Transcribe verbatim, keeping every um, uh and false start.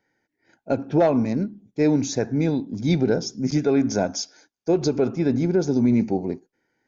Actualment té uns set mil llibres digitalitzats, tots a partir de llibres de domini públic.